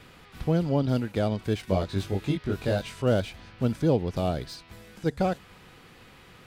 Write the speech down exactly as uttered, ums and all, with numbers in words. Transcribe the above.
Twin one hundred gallon fish boxes will keep your catch fresh when filled with ice. The cock